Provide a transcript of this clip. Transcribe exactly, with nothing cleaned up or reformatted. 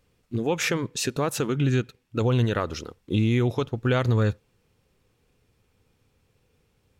Ну, в общем, ситуация выглядит довольно нерадужно. И уход популярного